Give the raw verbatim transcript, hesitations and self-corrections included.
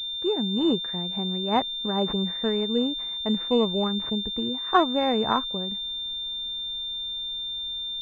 "Dear me!" cried Henriette, rising hurriedly and full of warm sympathy. "How very awkward!"